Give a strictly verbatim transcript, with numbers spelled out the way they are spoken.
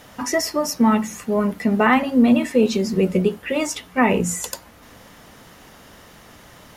Successful smartphone combining many features with a decreased price.